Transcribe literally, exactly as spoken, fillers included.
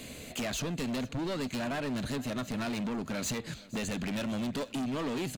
que a su entender pudo declarar emergencia nacional e involucrarse desde el primer momento y no lo hizo.